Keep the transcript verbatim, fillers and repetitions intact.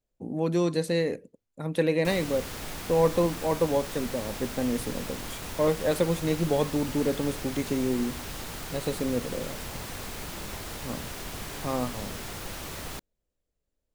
वो जो जैसे हम चले गए ना एक बार, तो ऑटो ऑटो बहुत चलते हैं वहाँ पे, इतना नहीं सीन होता कुछ। और ऐसा कुछ नहीं है कि बहुत दूर दूर है तुम्हें स्कूटी चाहिए होगी, ऐसा सीन नहीं पड़ेगा। हाँ हाँ हाँ।